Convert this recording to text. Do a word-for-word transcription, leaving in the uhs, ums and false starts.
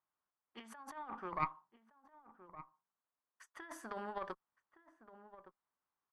일상생활 불가. 일상생활 불가. 스트레스 너무 받아. 스트레스 너무 받아.